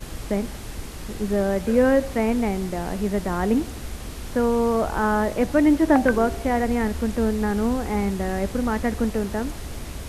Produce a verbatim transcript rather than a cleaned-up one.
friend. He's a dear friend and uh, he's a darling. So ఎప్పటి నుంచో తనతో work చేయాలని అనుకుంటూ ఉన్నాను అండ్ ఎప్పుడు మాట్లాడుకుంటూ ఉంటాం.